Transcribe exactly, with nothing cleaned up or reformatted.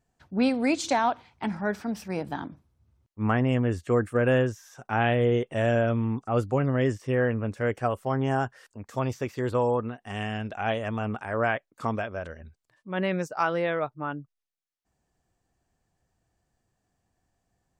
We reached out and heard from three of them. My name is George Redez. I am, I was born and raised here in Ventura, California. I'm twenty-six years old, and I am an Iraq combat veteran. My name is Alia Rahman.